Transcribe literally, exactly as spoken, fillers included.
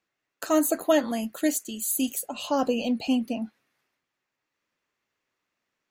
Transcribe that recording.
Consequently, Christie seeks a hobby in painting.